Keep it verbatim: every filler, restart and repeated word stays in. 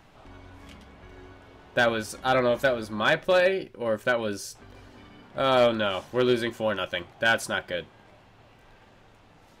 That was, I don't know if that was my play or if that was, oh no, we're losing four nothing. That's not good.